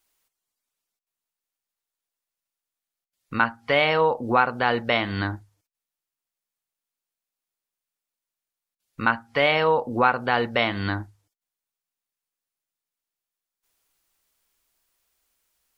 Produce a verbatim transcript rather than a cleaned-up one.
Matteo guarda il Ben. Matteo guarda il Ben.